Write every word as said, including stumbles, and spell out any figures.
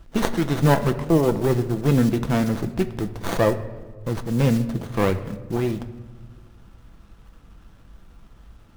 History does not record whether the women became as addicted to soap as the men to fragrant weed.